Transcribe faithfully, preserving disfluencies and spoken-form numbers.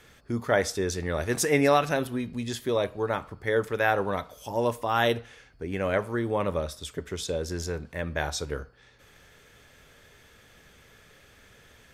who Christ is in your life. And, and a lot of times we, we just feel like we're not prepared for that or we're not qualified. But, you know, every one of us, the scripture says, is an ambassador.